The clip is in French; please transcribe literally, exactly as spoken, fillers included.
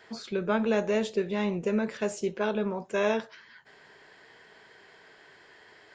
Le Bangladesh devient une démocratie parlementaire